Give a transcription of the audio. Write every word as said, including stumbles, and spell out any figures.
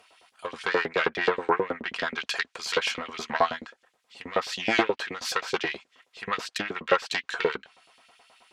A vague idea of ruin began to take possession of his mind. He must yield to necessity. He must do the best he could.